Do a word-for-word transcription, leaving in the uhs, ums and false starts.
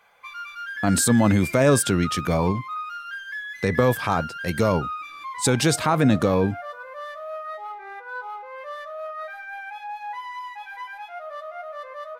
and someone who fails to reach a goal, they both had a go. So just having a go